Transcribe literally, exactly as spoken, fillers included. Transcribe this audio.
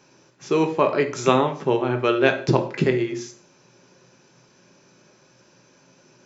So for example, I have a laptop case.